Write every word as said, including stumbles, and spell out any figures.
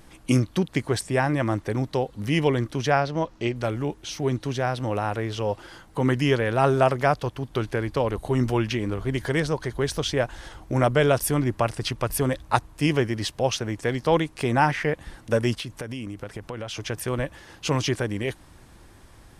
in tutti questi anni ha mantenuto vivo l'entusiasmo e dal suo entusiasmo l'ha reso, come dire, l'ha allargato a tutto il territorio, coinvolgendolo. Quindi credo che questo sia una bella azione di partecipazione attiva e di risposta dei territori che nasce da dei cittadini, perché poi l'associazione sono cittadini.